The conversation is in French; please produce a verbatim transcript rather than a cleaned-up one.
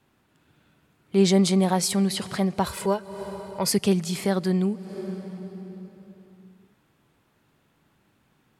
Les jeunes générations nous surprennent parfois en ce qu'elles diffèrent de nous.